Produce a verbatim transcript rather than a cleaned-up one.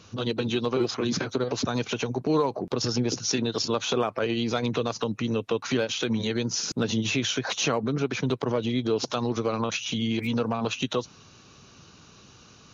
no nie będzie nowego schroniska, które powstanie w przeciągu pół roku. Proces inwestycyjny to są zawsze lata i zanim to nastąpi, no to chwilę jeszcze minie, więc na dzień dzisiejszy chciałbym, żebyśmy doprowadzili do stanu używalności i normalności to,